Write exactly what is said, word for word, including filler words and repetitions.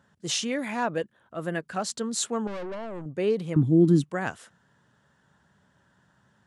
The sheer habit of an accustomed swimmer alone bade him hold his breath.